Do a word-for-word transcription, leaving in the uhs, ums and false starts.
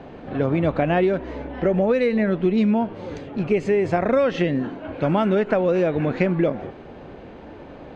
los vinos canarios, promover el enoturismo y que se desarrollen, tomando esta bodega como ejemplo,